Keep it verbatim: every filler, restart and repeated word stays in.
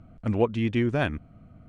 And what do you do then?